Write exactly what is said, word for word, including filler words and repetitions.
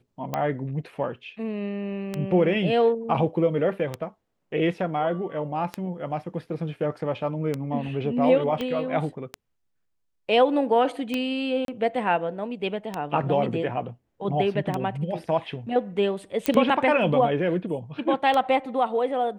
Um amargo muito forte. Hum, Porém, a eu. rúcula é o melhor ferro, tá? É esse amargo, é o máximo, é a máxima concentração de ferro que você vai achar num, le- numa- num vegetal. Meu Eu acho que é a é a Deus. rúcula. Eu não gosto de beterraba. Não me dê beterraba. Não me Adoro dê. beterraba. Odeio Nossa, muito beterraba bom. mais do que tudo. Nossa, ótimo. Meu Deus. Se Suja botar pra perto caramba, do, a- mas é muito bom. se botar ela perto do arroz, ela